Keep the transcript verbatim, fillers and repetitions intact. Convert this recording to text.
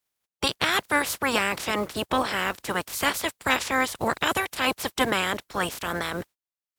The adverse reaction people have to excessive pressures or other types of demand placed on them.